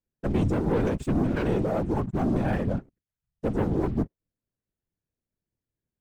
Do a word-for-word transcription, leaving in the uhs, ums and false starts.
अभी जब वो इलेक्शन में लड़ेगा, वोट मांगने आएगा, जब वो वोट